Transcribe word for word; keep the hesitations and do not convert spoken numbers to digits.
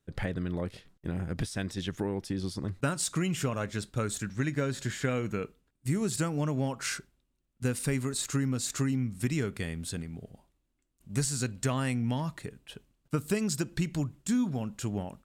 they pay them in like, you know, a percentage of royalties or something. That screenshot I just posted really goes to show that viewers don't want to watch their favorite streamer stream video games anymore. This is a dying market. The things that people do want to watch